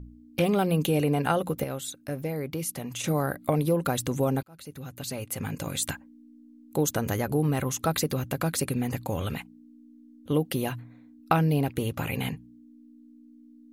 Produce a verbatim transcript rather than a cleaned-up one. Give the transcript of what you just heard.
Englanninkielinen alkuteos A Very Distant Shore on julkaistu vuonna kaksituhattaseitsemäntoista. Kustantaja Gummerus kaksituhattakaksikymmentäkolme. Lukija Anniina Piiparinen.